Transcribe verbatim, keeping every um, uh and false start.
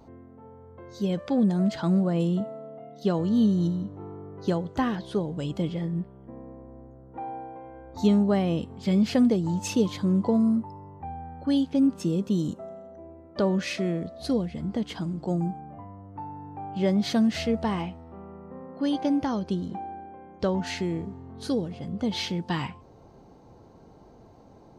也不能成为有意义、有大作为的人。因为人生的一切成功，归根结底都是做人的成功。人生失败，归根到底都是做人的失败。